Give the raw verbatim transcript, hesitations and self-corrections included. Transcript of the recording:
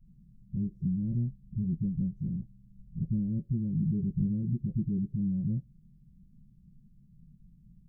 e il Signore ti ricompenserà. Appena letto dal libro dei Proverbi, capitolo diciannove,